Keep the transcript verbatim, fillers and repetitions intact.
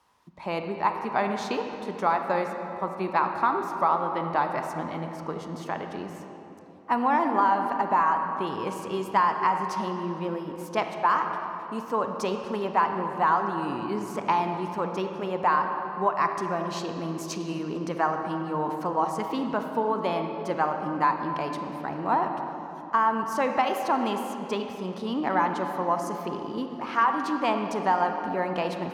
paired with active ownership to drive those positive outcomes rather than divestment and exclusion strategies. And what I love about this is that as a team you really stepped back, you thought deeply about your values and you thought deeply about what active ownership means to you in developing your philosophy before then developing that engagement framework. Um, so based on this deep thinking around your philosophy, how did you then develop your engagement